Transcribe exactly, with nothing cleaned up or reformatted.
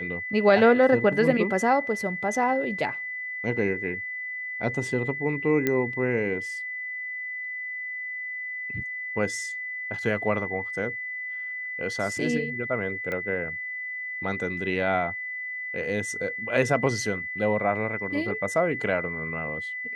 Igual lo- Hasta los cierto recuerdos de mi punto. pasado pues son pasado y ya. Ok, ok. Hasta cierto punto yo pues, pues estoy de acuerdo con usted. O sea, sí, sí, Sí, yo también creo que mantendría eh, es, eh, esa posición de borrar los recuerdos sí. del pasado y crear unos nuevos.